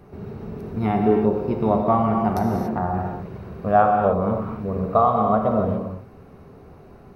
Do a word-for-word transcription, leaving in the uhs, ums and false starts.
เนี่ยดูตรงที่ตัวกล้องมันสามารถหมุนตามเวลาผมหมุนกล้องมันก็จะหมุน